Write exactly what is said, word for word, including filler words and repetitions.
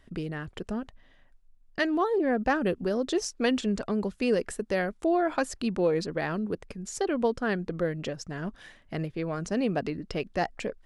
be an afterthought. And while you're about it, Will, just mention to Uncle Felix that there are four husky boys around with considerable time to burn just now, and if he wants anybody to take that trip,